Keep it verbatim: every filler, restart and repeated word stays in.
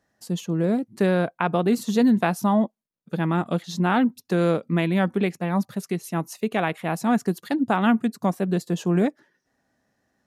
ce show-là. Tu as abordé le sujet d'une façon vraiment originale, puis tu as mêlé un peu l'expérience presque scientifique à la création. Est-ce que tu pourrais nous parler un peu du concept de ce show-là?